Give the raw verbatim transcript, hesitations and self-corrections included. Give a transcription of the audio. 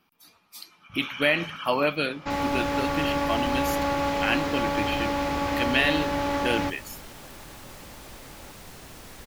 It went, however, to the Turkish economist and politician Kemal Dervish.